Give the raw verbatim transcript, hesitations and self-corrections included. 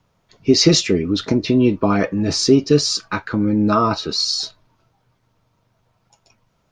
His history was continued by Nicetas Achaemenatus.